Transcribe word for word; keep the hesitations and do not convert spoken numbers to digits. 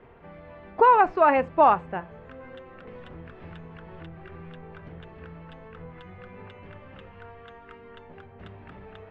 Qual a sua resposta?